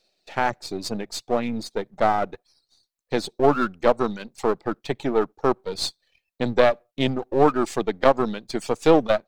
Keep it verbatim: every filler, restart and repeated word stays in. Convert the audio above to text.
taxes and explains that God has ordered government for a particular purpose, and that in order for the government to fulfill that